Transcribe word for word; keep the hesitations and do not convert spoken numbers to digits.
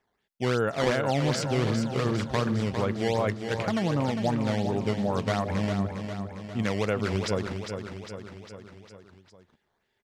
Where I, I almost there was, there was part of me of like, well, I, I kind of want to want to know a little bit more about him, you know, whatever it is like.